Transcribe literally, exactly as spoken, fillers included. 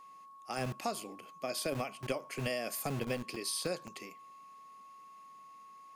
I am puzzled by so much doctrinaire fundamentalist certainty.